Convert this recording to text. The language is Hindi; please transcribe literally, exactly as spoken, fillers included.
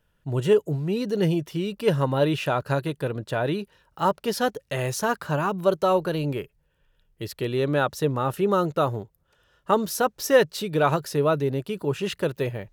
मुझे उम्मीद नहीं थी कि हमारी शाखा के कर्मचारी आपके साथ ऐसा खराब बर्ताव करेंगे, इसके लिए मैं आपसे माफी मांगता हूँ। हम सबसे अच्छी ग्राहक सेवा देने की कोशिश करते हैं।